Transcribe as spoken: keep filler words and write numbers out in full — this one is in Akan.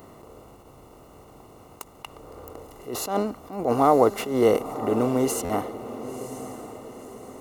Esuan mbɔho awɔtwe yɛ aduonum esia.